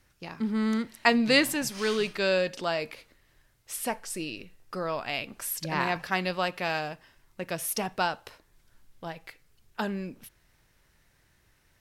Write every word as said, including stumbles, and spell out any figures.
Yeah. Mm-hmm. And this is really good, like, sexy girl angst. Yeah. And they have kind of like a, like a step up, like, un...